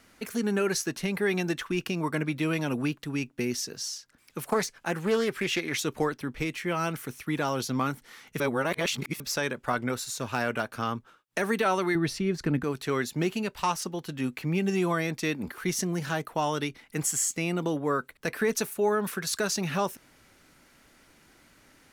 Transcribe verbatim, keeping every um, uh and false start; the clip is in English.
Likely to notice the tinkering and the tweaking we're going to be doing on a week-to-week basis. Of course, I'd really appreciate your support through Patreon for three dollars a month. If I were to cash your website at prognosis ohio dot com, every dollar we receive is going to go towards making it possible to do community-oriented, increasingly high-quality, and sustainable work that creates a forum for discussing health